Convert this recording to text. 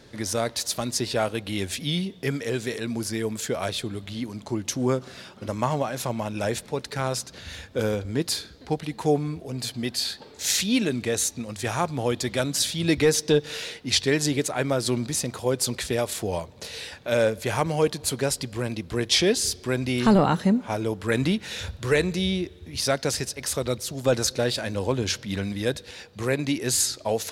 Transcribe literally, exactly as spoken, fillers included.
gesagt, zwanzig Jahre G F I im L W L-Museum für Archäologie und Kultur. Und dann machen wir einfach mal einen Live-Podcast äh, mit Publikum und mit vielen Gästen. Und wir haben heute ganz viele Gäste. Ich stelle sie jetzt einmal so ein bisschen kreuz und quer vor. Äh, wir haben heute zu Gast die Brandy Bridges. Brandy, hallo Achim. Hallo Brandy. Brandy, ich sage das jetzt extra dazu, weil das gleich eine Rolle spielen wird. Brandy ist auf